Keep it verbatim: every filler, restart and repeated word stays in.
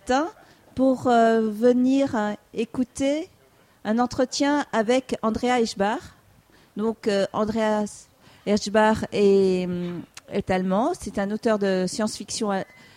pour euh, venir euh, écouter un entretien avec Andrea Eschbach. Donc, euh, Andrea Eschbach est, est allemand. C'est un auteur de science-fiction